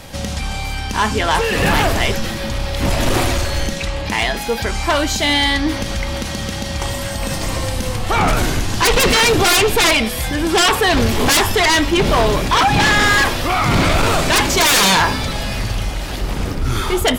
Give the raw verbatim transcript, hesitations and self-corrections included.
I'll heal after the light side. Okay, let's go for potion. I keep doing blind sides! This is awesome! Master and pupil! Oh yeah! Gotcha! Who said